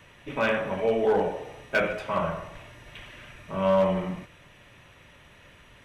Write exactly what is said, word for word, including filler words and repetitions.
plant in the whole world at the time. Um,